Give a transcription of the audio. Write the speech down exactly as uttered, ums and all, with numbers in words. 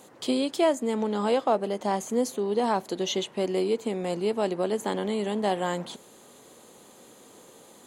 که یکی از نمونه‌های قابل تحسین صعود هفتاد و شش پله‌ای تیم ملی والیبال زنان ایران در رنکینگ